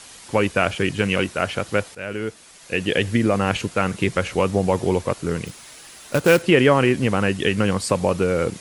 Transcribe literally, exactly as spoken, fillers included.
kvalitásait, zsenialitását vette elő, egy, egy villanás után képes volt bombagólokat lőni. Hát Thierry Henry nyilván egy, egy nagyon szabad